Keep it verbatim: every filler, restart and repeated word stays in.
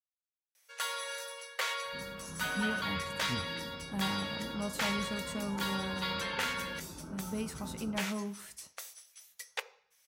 Heel echt. Ja. Uh, omdat zij dus ook zo uh, bezig was in haar hoofd.